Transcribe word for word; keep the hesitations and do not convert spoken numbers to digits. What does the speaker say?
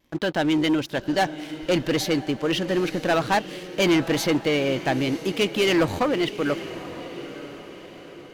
también de nuestra ciudad, el presente, y por eso tenemos que trabajar en el presente también. ¿Y qué quieren los jóvenes? Pues lo